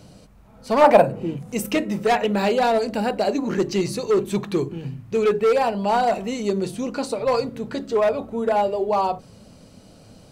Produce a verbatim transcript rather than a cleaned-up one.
سما قرن إسكت دفاعي ما هي أنا أنت هذا أديك ورجعي سوء سكتو دولة ديان ما هذه يمسؤول كسر الله أنتو كتجوابك ولا ذواب